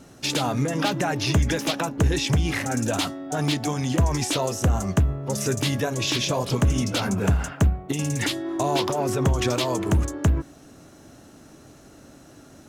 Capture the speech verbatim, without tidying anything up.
منقدر عجیبه فقط بهش میخندم. من یه دنیا میسازم واسه دیدن ششاتو میبندم. این آغاز ماجرا بود.